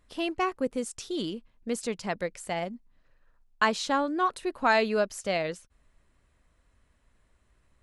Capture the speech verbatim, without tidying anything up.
came back with his tea, Mister Tebrick said. I shall not require you upstairs.